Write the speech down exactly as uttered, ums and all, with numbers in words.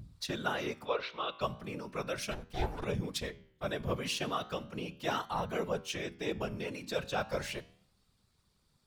છેલ્લા એક વર્ષમાં કંપનીનું પ્રદર્શન કેવું રહ્યું છે અને ભવિષ્યમાં કંપની ક્યાં આગળ વધશે તે બંનેની ચર્ચા કરશે.